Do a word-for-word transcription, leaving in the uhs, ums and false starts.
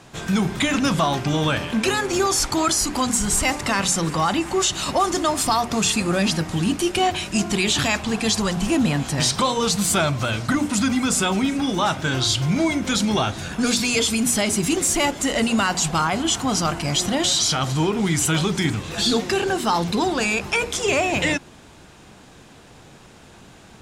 No Carnaval de Lolé. Grandioso curso com dezassete carros alegóricos, onde não faltam os figurões da política e três réplicas do antigamente. Escolas de samba, grupos de animação e mulatas, muitas mulatas. Nos dias vinte e seis e vinte e sete, animados bailes com as orquestras Chave de Ouro e Seis Latinos. No Carnaval de Lolé é que é! é...